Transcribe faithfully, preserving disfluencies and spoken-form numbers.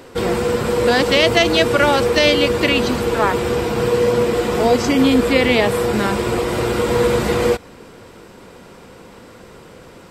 То есть это не просто электричество. Очень интересно.